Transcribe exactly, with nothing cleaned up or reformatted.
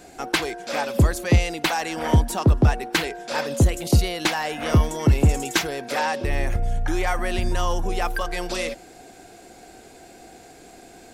I'm quick, got a verse for anybody who won't talk about the clip. I've been taking shit like you don't wanna hear me trip. Goddamn, do y'all really know who y'all fucking with?